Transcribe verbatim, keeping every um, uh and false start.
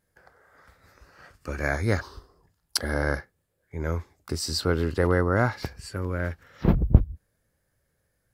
But, uh, yeah, uh, you know, this is where, the way we're at. So, uh,